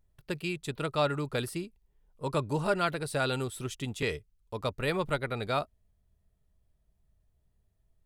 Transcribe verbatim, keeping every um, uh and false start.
నర్తకి, చిత్రకారుడు కలిసి ఒక గుహ నాటకశాలను సృష్టించే ఒక ప్రేమ ప్రకటనగా.